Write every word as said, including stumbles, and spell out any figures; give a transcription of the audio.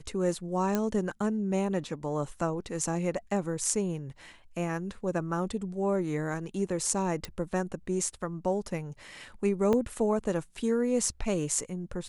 to as wild and unmanageable a thought as I had ever seen, and, with a mounted warrior on either side to prevent the beast from bolting, we rode forth at a furious pace in pursuit.